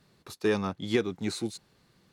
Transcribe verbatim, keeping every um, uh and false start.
постоянно едут, несутся.